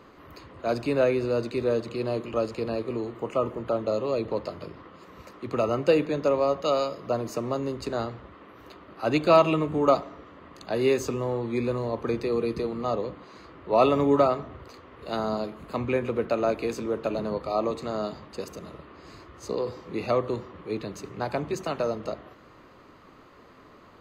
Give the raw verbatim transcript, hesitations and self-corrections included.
రాజకీయ రాజకీయ రాజకీయ నాయకులు రాజకీయ నాయకులు కొట్లాడుకుంటూ అంటారు, అయిపోతుంటుంది. ఇప్పుడు అదంతా అయిపోయిన తర్వాత దానికి సంబంధించిన అధికారులను కూడా, ఐఏఎస్లను వీళ్ళను అప్పుడైతే ఎవరైతే ఉన్నారో వాళ్ళను కూడా కంప్లైంట్లు పెట్టాలా, కేసులు పెట్టాలనే ఒక ఆలోచన చేస్తున్నారు. So we have to wait and see. నాకు అనిపిస్తూ ఉంటుంది అదంతా